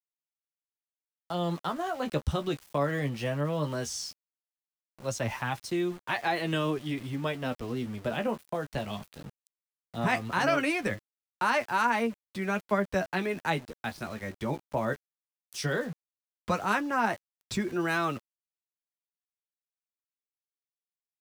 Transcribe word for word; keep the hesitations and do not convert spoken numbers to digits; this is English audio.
Um, I'm not like a public farter in general, unless unless I have to. I I know you you might not believe me, but I don't fart that often. Um, I, I, I don't either. I I do not fart that. I mean, I it's not like I don't fart. Sure, but I'm not tooting around